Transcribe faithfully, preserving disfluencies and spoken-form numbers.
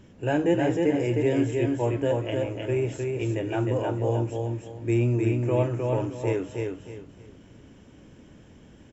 London estate agents reported an increase in the number of homes being withdrawn from sales.